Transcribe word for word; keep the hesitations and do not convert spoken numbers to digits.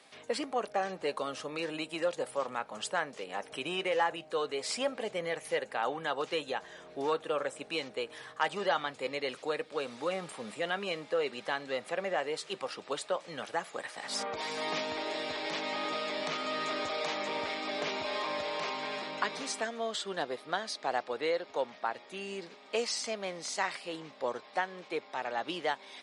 Es importante consumir líquidos de forma constante. Adquirir el hábito de siempre tener cerca una botella u otro recipiente ayuda a mantener el cuerpo en buen funcionamiento, evitando enfermedades y, por supuesto, nos da fuerzas. Aquí estamos una vez más para poder compartir ese mensaje importante para la vida